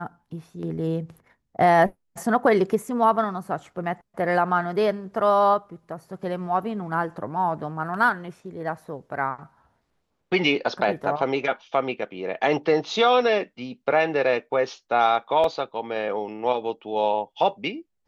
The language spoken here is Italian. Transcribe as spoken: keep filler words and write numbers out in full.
i fili. Eh, sono quelli che si muovono, non so, ci puoi mettere la mano dentro piuttosto che le muovi in un altro modo, ma non hanno i fili da sopra, Quindi aspetta, capito? fammi, ca- fammi capire. Hai intenzione di prendere questa cosa come un nuovo tuo hobby?